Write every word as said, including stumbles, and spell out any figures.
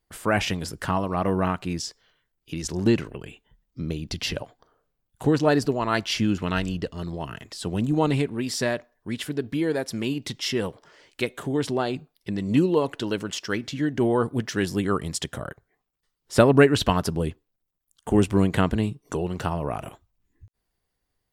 refreshing as the Colorado Rockies. It is literally made to chill. Coors Light is the one I choose when I need to unwind. So when you want to hit reset, reach for the beer that's made to chill. Get Coors Light in the new look delivered straight to your door with Drizzly or Instacart. Celebrate responsibly. Coors Brewing Company, Golden, Colorado.